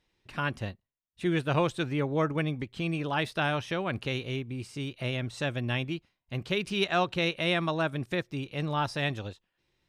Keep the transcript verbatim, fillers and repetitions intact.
content. She was the host of the award-winning Bikini Lifestyle Show on K A B C A M seven ninety and K T L K A M eleven fifty in Los Angeles.